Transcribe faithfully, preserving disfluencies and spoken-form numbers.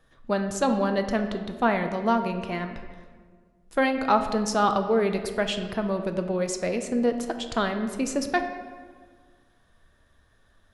when someone attempted to fire the logging camp. Frank often saw a worried expression come over the boy's face, and at such times he suspected